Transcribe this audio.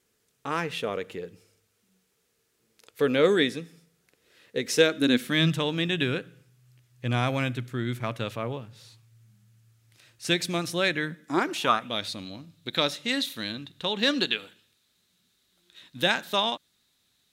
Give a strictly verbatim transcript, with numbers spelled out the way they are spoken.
I shot a kid for no reason except that a friend told me to do it, and I wanted to prove how tough I was. Six months later, I'm shot by someone because his friend told him to do it. That thought